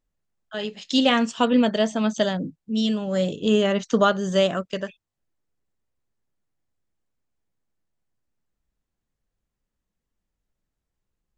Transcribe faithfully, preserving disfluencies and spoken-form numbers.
طيب احكي لي عن صحاب المدرسة مثلا، مين وايه، عرفتوا بعض ازاي او كده؟